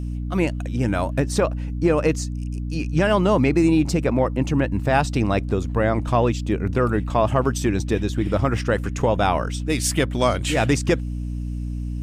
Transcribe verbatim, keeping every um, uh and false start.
I mean, you know, so, you know, it's, you don't know. Maybe they need to take it more intermittent fasting like those Brown College students, or third Harvard students did this week, the hunger strike for twelve hours. They skipped lunch. Yeah, they skipped.